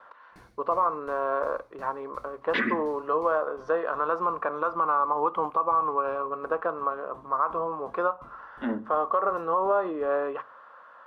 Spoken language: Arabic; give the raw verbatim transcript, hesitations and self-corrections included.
وطبعا آه، يعني كاستو اللي هو ازاي انا لازما كان لازما اموتهم طبعا، و- وان ده كان م- ميعادهم وكده. مم. فقرر ان هو ي-